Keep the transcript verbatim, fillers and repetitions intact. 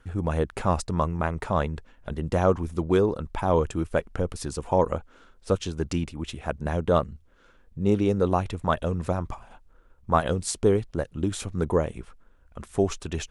whom I had cast among mankind, and endowed with the will and power to effect purposes of horror, such as the deed which he had now done, nearly in the light of my own vampire, my own spirit let loose from the grave, and forced to destroy